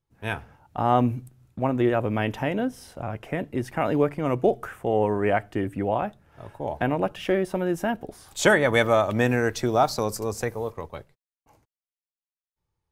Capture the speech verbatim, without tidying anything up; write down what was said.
Yeah. Um, one of the other maintainers, uh, Kent, is currently working on a book for reactive U I. Oh, cool. And I'd like to show you some of the examples. Sure, yeah, we have a, a minute or two left, so let's, let's take a look real quick.